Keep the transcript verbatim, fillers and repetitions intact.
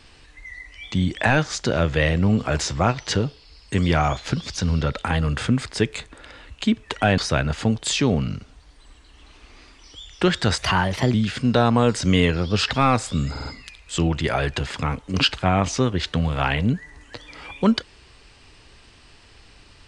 Die erste Erwähnung als Warte im Jahr fünfzehnhunderteinundfünfzig gibt ein seine Funktion. Durch das Tal verliefen damals mehrere Straßen, so die alte Frankenstraße Richtung Rhein und